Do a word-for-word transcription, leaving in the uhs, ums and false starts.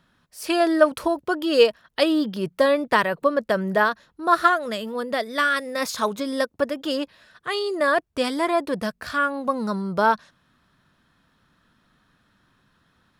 ꯁꯦꯜ ꯂꯧꯊꯣꯛꯄꯒꯤ ꯑꯩꯒꯤ ꯇꯔꯟ ꯇꯥꯔꯛꯄ ꯃꯇꯝꯗ ꯃꯍꯥꯛꯅ ꯑꯩꯉꯣꯟꯗ ꯂꯥꯟꯅ ꯁꯥꯎꯖꯤꯜꯂꯛꯄꯗꯒꯤ ꯑꯩꯅ ꯇꯦꯜꯂꯔ ꯑꯗꯨꯗ ꯈꯥꯡꯕ ꯉꯝꯕ